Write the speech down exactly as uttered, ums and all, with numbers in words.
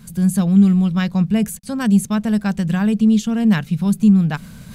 Însă unul mult mai complex, zona din spatele catedralei timișorene ar fi fost inundată.